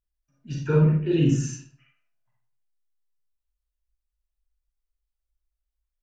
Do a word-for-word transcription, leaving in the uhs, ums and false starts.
Easton Ellis.